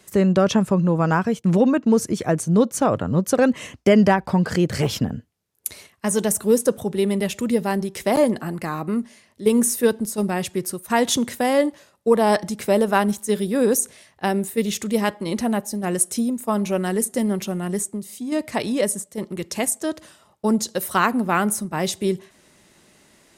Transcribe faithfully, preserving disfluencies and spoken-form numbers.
den Deutschlandfunk Nova Nachrichten. Womit muss ich als Nutzer oder Nutzerin denn da konkret rechnen? Also das größte Problem in der Studie waren die Quellenangaben. Links führten zum Beispiel zu falschen Quellen oder die Quelle war nicht seriös. Ähm, für die Studie hat ein internationales Team von Journalistinnen und Journalisten vier K I-Assistenten getestet und Fragen waren zum Beispiel: